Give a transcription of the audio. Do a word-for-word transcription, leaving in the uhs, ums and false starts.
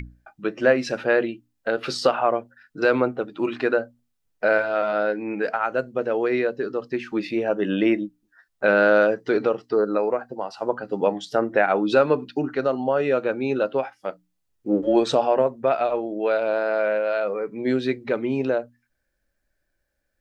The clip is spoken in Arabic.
بتلاقي سفاري آه، في الصحراء زي ما انت بتقول كده. آه، قعدات بدوية تقدر تشوي فيها بالليل. آه، تقدر ت... لو رحت مع أصحابك هتبقى مستمتع، وزي ما بتقول كده المية جميلة تحفة، وسهرات بقى وميوزك جميلة.